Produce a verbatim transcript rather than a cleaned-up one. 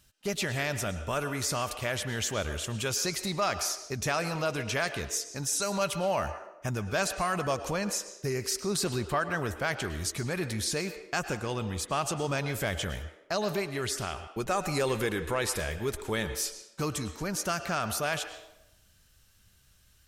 Get your hands on buttery soft cashmere sweaters from just sixty bucks, Italian leather jackets, and so much more. And the best part about Quince, they exclusively partner with factories committed to safe, ethical, and responsible manufacturing. Elevate your style without the elevated price tag with Quince. Go to quince dot com slash